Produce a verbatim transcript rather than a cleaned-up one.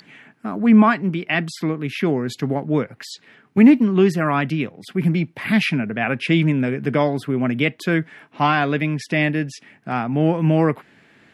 Uh, we mightn't be absolutely sure as to what works. We needn't lose our ideals. We can be passionate about achieving the, the goals we want to get to, higher living standards, uh, more, more